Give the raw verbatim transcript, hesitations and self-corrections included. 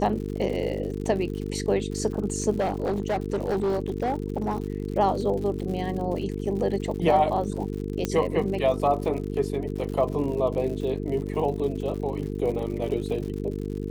gerçekten e, tabii ki psikolojik sıkıntısı da olacaktır, oluyordu da, ama razı olurdum yani o ilk yılları çok ya, daha fazla geçirebilmek. Yok yok ya, zaten kesinlikle kadınla bence mümkün olduğunca o ilk dönemler özellikle